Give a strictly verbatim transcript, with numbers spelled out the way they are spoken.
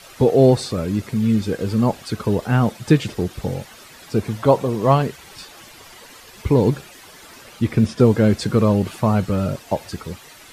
but also you can use it as an optical out digital port. So if you've got the right plug, you can still go to good old fibre optical.